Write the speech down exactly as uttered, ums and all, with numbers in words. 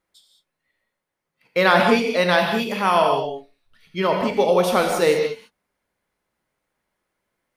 And I hate and I hate how, you know, people always try to say,